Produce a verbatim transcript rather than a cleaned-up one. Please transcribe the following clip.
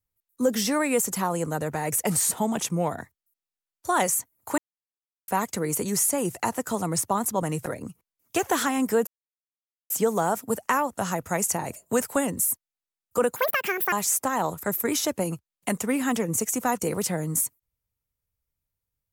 luxurious Italian leather bags, and so much more. Plus, Quince factories that use safe, ethical, and responsible manufacturing. Get the high-end goods you'll love without the high price tag with Quince. Go to quince.com slash style for free shipping and three sixty-five day returns.